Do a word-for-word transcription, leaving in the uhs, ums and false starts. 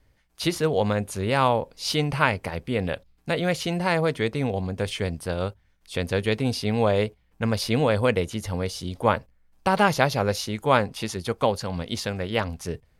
其实我们只要心态改变了，那因为心态会决定我们的选择，选择决定行为，那么行为会累积成为习惯，大大小小的习惯其实就构成我们一生的样子。